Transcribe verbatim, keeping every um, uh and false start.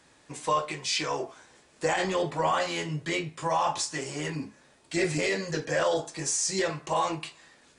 fucking show. Daniel Bryan, big props to him. Give him the belt, because C M Punk